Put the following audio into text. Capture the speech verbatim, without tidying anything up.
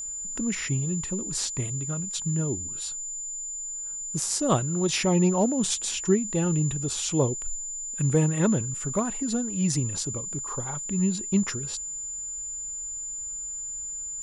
the machine until it was standing on its nose. The sun was shining almost straight down into the slope, and Van Emmon forgot his uneasiness about the craft in his interest